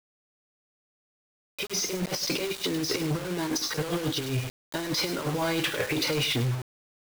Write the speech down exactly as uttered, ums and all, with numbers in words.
His investigations in Romance philology earned him a wide reputation.